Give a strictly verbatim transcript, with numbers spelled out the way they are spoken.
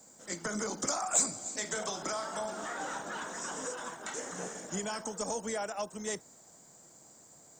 Ik ben Wil Bra... Ik ben Wil Braakman. Hierna komt de hoogbejaarde oud-premier...